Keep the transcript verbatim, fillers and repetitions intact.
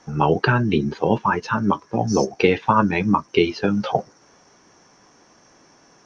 同某間連鎖快餐麥當勞嘅花名麥記相同